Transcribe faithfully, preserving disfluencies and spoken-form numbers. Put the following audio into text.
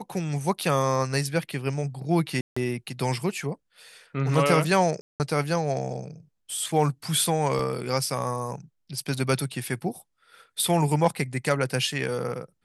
qu'on voit qu'il y a un iceberg qui est vraiment gros et qui est, qui est dangereux, tu vois, on Mhm, ouais, ouais. intervient, en, on intervient en, soit en le poussant euh, grâce à un une espèce de bateau qui est fait pour, soit on le remorque avec des câbles attachés euh,